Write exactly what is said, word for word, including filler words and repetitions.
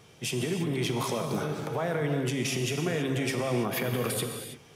Ишіндері күнге жібіқлатына. Вай районынжи ишін жирма елінде жұралына Феодоростик.